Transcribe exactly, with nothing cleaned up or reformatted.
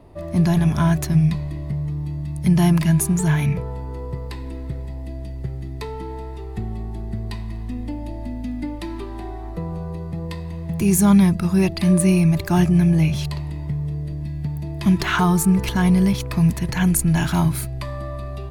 in deinem Atem, in deinem ganzen Sein. Die Sonne berührt den See mit goldenem Licht und tausend kleine Lichtpunkte tanzen darauf,